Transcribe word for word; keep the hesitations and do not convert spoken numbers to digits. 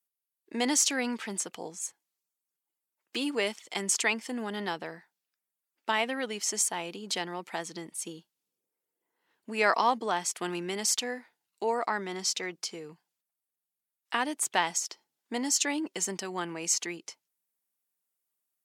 Ministering Principles. Be with and strengthen one another. By the Relief Society General Presidency. We are all blessed when we minister or are ministered to. At its best, ministering isn't a one-way street.